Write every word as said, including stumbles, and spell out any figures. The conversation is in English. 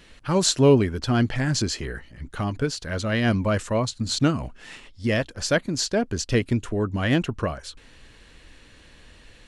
How slowly the time passes here, encompassed as I am by frost and snow, yet a second step is taken toward my enterprise.